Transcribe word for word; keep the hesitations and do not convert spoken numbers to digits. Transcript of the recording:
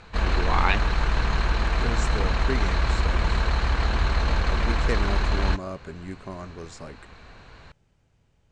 Why? Because the pregame stuff. Like we came out to warm up, and UConn was like